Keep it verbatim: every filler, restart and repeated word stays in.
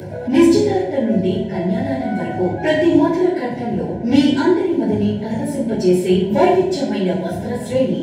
నిశ్చితార్థం నుండి కన్యాదానం వరకు ప్రతి మధుర ఘట్టంలో మీ అందరి మదిని పరవశింపజేసే వైవిధ్యమైన వస్త్ర శ్రేణి